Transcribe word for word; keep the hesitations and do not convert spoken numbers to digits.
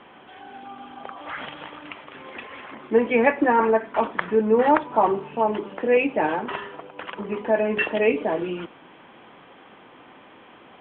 Want je hebt namelijk op de noordkant van Kreta, die Kreta, die